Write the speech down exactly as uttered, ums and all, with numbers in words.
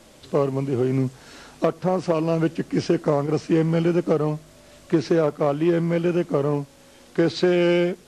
तारबंदी होई नूं अठां सालां विच किसी कांग्रेसी एम एल ए दे घरों, किसी अकाली एम एल ए दे घरों, किसी